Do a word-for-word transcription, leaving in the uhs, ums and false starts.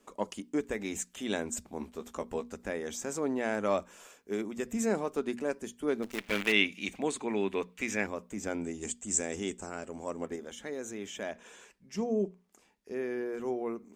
aki öt egész kilenc pontot kapott a teljes szezonjára. Ugye tizenhatodik lett, és tulajdonképpen végig itt mozgolódott, tizenhat, tizennégy és tizenhét a három harmadéves helyezése. Joe ról